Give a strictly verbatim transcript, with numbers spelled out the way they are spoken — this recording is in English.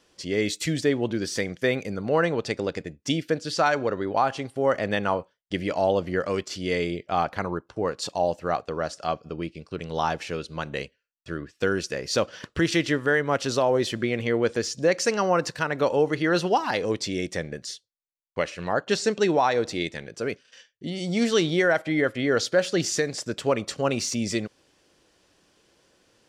T As. Tuesday, we'll do the same thing. In the morning, we'll take a look at the defensive side. What are we watching for? And then I'll give you all of your O T A uh, kind of reports all throughout the rest of the week, including live shows Monday through Thursday. So appreciate you very much, as always, for being here with us. Next thing I wanted to kind of go over here is why O T A attendance? Question mark. Just simply why O T A attendance? I mean, usually year after year after year, especially since the twenty twenty season,